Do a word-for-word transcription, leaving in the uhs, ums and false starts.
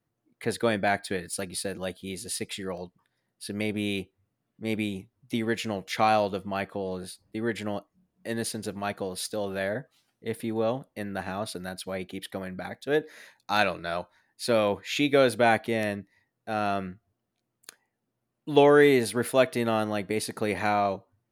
because going back to it, it's like you said, like he's a six-year-old. So maybe, maybe the original child of Michael is the original innocence of Michael is still there, if you will, in the house. And that's why he keeps going back to it. I don't know. So she goes back in. Um, Laurie is reflecting on like basically how